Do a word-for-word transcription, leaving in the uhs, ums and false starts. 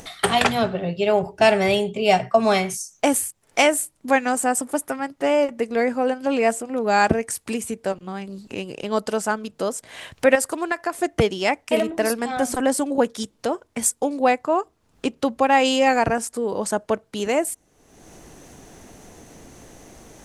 Ay, no, pero quiero buscar, me da intriga. ¿Cómo es? Es, es, bueno, o sea, supuestamente The Glory Hall en realidad es un lugar explícito, ¿no? En, en, en otros ámbitos, pero es como una cafetería que literalmente Hermosa. solo es un huequito, es un hueco y tú por ahí agarras tu, o sea, por pides